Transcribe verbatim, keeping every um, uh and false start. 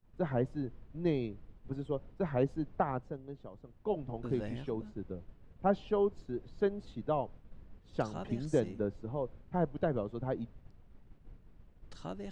这还是内，不是说这还是大乘跟小乘共同可以去修持的。他修持升起到想平等的时候，他还不代表说他一。